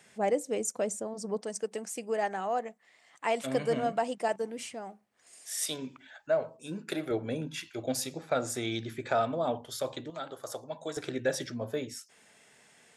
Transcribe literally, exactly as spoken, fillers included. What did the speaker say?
várias vezes quais são os botões que eu tenho que segurar na hora, aí ele fica dando uma Uhum. barrigada no chão. Sim. Não, incrivelmente, eu consigo fazer ele ficar lá no alto, só que do nada eu faço alguma coisa que ele desce de uma vez.